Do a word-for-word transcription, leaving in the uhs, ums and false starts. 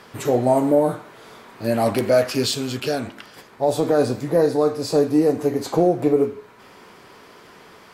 control lawnmower, and I'll get back to you as soon as I can. Also guys, if you guys like this idea and think it's cool, give it a